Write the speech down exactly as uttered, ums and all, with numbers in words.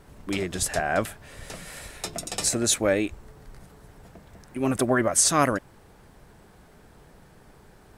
we just have. So this way, you won't have to worry about soldering.